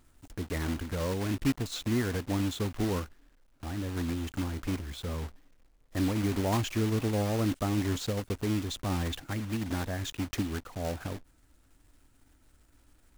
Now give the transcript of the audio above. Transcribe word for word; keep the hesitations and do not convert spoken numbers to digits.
began to go, and people sneered at one so poor. I never used my Peter so. And when you'd lost your little all and found yourself a thing despised, I need not ask you to recall how